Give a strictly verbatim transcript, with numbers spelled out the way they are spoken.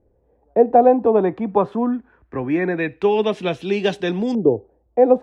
El talento del equipo azul proviene de todas las ligas del mundo, en los